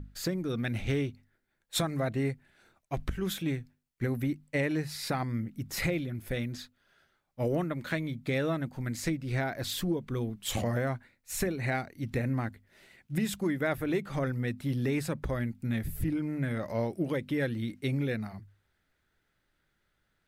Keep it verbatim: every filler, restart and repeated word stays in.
sænket, men hey, sådan var det. Og pludselig blev vi alle sammen Italien-fans. Og rundt omkring i gaderne kunne man se de her azurblå trøjer, selv her i Danmark. Vi skulle i hvert fald ikke holde med de laserpointende, filmende og uregerlige englændere.